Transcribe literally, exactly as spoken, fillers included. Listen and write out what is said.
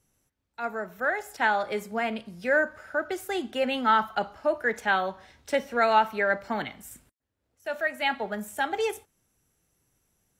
A reverse tell is when you're purposely giving off a poker tell to throw off your opponents. So for example, when somebody is